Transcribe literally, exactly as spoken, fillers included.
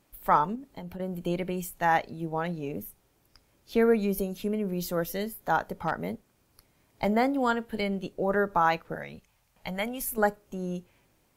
from and put in the database that you want to use. Here we're using human resources dot department. And then you want to put in the order by query. And then you select the